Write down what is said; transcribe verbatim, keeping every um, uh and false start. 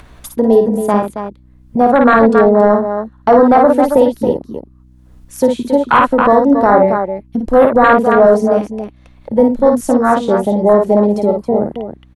The maiden said, "Never mind, dear Lo, I will never forsake you." So she took off her golden garter and put it round the roe's neck, and then pulled some rushes and wove them into a cord.